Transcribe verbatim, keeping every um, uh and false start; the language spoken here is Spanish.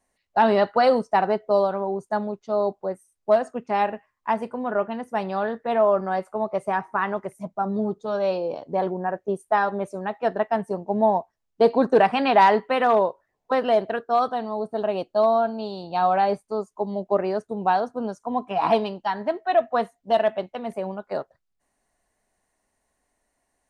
A mí me puede gustar de todo, no me gusta mucho, pues puedo escuchar así como rock en español, pero no es como que sea fan o que sepa mucho de, de algún artista. Me sé una que otra canción como de cultura general, pero pues le entro todo. También me gusta el reggaetón y ahora estos como corridos tumbados, pues no es como que, ay, me encanten, pero pues de repente me sé uno que otro.